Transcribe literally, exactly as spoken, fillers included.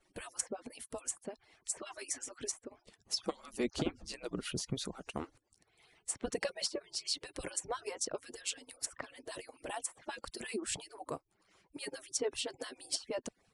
prawosławnej w Polsce. Sława Jezusu Chrystu. Sława wieki. Dzień dobry wszystkim słuchaczom. Spotykamy się dziś, by porozmawiać o wydarzeniu z kalendarium Bractwa, które już niedługo. Mianowicie przed nami święto